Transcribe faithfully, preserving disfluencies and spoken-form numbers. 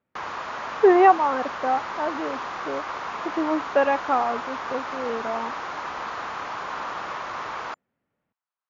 Mia Marta ha detto che devo stare a casa stasera.